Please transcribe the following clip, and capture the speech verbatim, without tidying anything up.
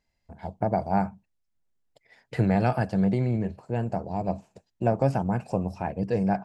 นะครับก็แบบว่าถึงแม้เราอาจจะไม่ได้มีเหมือนเพื่อนแต่ว่าแบบเราก็สามารถขนขวายด้วยตัวเองได้